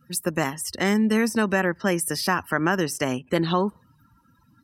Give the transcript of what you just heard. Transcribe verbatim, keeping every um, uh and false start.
is the best, and there's no better place to shop for Mother's Day than Whole